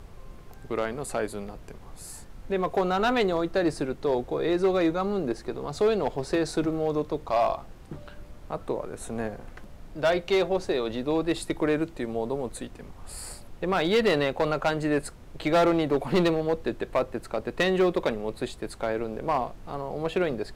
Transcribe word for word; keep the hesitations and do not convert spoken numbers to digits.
ぐらいのサイズになってます。で、まあ、こう斜めに置いたりするとこう映像が歪むんですけど、まあ、そういうのを補正するモードとか、あとはですね台形補正を自動でしてくれるっていうモードもついてます。で、まあ、家でねこんな感じで気軽にどこにでも持ってってパッて使って天井とかにも移して使えるんで、まあ、あの面白いんです